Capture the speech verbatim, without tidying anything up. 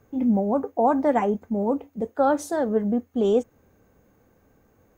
mode or the right mode, the cursor will be placed